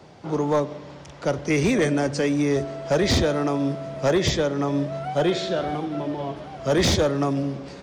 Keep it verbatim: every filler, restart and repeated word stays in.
पूर्वक करते ही रहना चाहिए। हरिशरणम हरिशरणम हरिशरणम मम हरिशरणम।